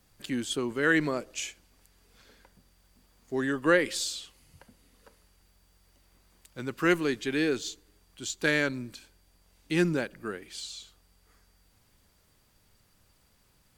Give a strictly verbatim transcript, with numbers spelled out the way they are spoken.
Thank you so very much for your grace and the privilege it is to stand in that grace.